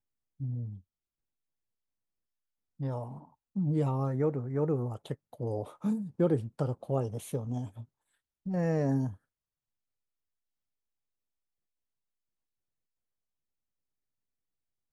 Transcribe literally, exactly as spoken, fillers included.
うん。いや、いや、夜、夜は結構、夜行ったら怖いですよね。ええ、